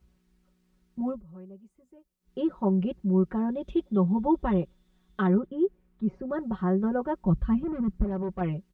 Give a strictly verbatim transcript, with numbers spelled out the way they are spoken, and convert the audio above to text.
মোৰ ভয় লাগিছে যে এই সংগীত মোৰ কাৰণে ঠিক নহ'বও পাৰে আৰু ই কিছুমান ভাল নলগা কথাহে মনত পেলাব পাৰে।